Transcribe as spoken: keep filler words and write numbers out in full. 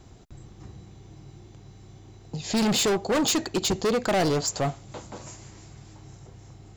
фильм щелкунчик и четыре королевства